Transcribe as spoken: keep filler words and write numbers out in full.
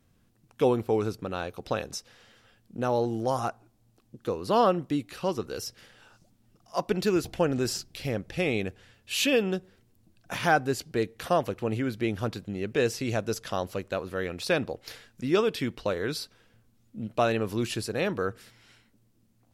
going forward with his maniacal plans. Now, a lot goes on because of this. Up until this point of this campaign, Shin had this big conflict. When he was being hunted in the Abyss, he had this conflict that was very understandable. The other two players, by the name of Lucius and Amber,